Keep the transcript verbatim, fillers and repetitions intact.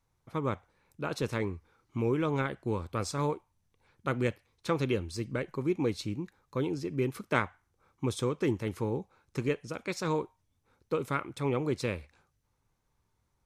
pháp luật đã trở thành mối lo ngại của toàn xã hội. Đặc biệt, trong thời điểm dịch bệnh cô vít mười chín có những diễn biến phức tạp, một số tỉnh, thành phố thực hiện giãn cách xã hội, tội phạm trong nhóm người trẻ